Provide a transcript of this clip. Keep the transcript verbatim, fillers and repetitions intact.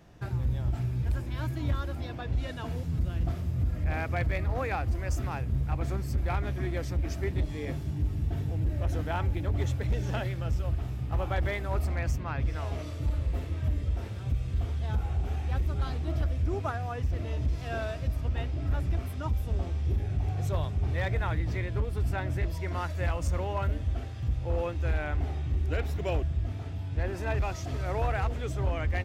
Das ist das erste Jahr, dass ihr beim B N A oben seid? Äh, bei B N O ja, zum ersten Mal. Aber sonst, wir haben natürlich ja schon gespielt in W. Um, also wir haben genug gespielt, sage ich mal so. Aber bei B N O zum ersten Mal, genau. Ja, ihr habt sogar ein Didgeridoo bei euch in den äh, Instrumenten. Was gibt es noch so? So, ja genau, die Didgeridoo sozusagen selbstgemachte aus Rohren und ähm, selbst gebaut. Ja, das sind einfach Rohre, Abflussrohre, kein